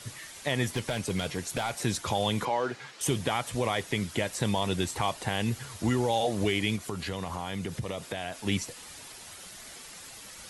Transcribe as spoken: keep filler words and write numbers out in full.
and his defensive metrics. That's his calling card. So that's what I think gets him onto this top ten. We were all waiting for Jonah Heim to put up that at least